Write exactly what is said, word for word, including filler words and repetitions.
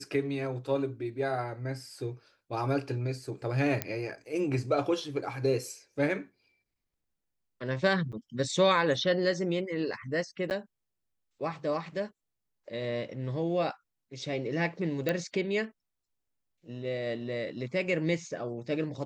كيمياء وطالب بيبيع مس و- وعملت المس و- طب ها يعني انجز بقى، خش في الاحداث، فاهم؟ انا فاهمك، بس هو علشان لازم ينقل الاحداث كده واحده واحده. آه ان هو مش هينقلها من مدرس كيمياء ل... ل... لتاجر مس او تاجر